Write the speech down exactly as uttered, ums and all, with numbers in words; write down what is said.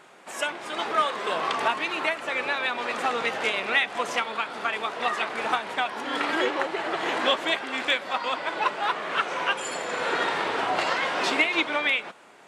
Sono pronto! La penitenza che noi avevamo pensato per te non è possiamo farti fare qualcosa qui davanti a tutti. Lo fermi per favore. Ci devi promettere.